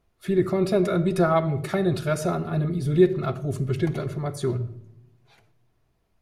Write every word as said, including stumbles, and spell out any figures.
Viele Content-Anbieter haben kein Interesse an einem isolierten Abrufen bestimmter Informationen.